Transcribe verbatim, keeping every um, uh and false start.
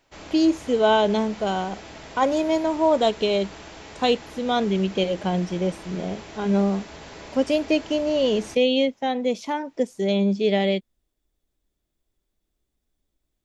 ピースはなんか、アニメの方だけかいつまんで見てる感じですね。あの、個人的に声優さんでシャンクス演じられ